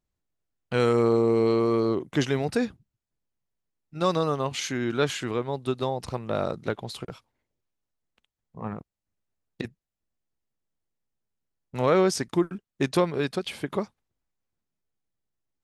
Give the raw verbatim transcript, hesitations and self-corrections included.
Euh, que je l'ai montée? Non, non, non, non. Je suis là, je suis vraiment dedans en train de la, de la construire. Voilà. Et... Ouais, ouais, c'est cool. Et toi, et toi, tu fais quoi?